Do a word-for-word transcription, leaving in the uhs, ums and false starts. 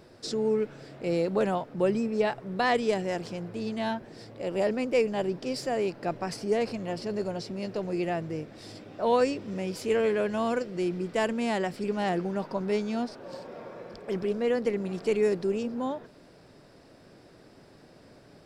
Sur, eh, bueno, Bolivia, varias de Argentina. Eh, realmente hay una riqueza de capacidad de generación de conocimiento muy grande. Hoy me hicieron el honor de invitarme a la firma de algunos convenios, el primero entre el Ministerio de Turismo